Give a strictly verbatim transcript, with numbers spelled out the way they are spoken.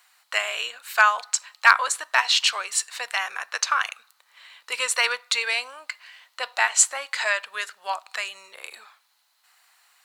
they felt that was the best choice for them at the time, because they were doing the best they could with what they knew.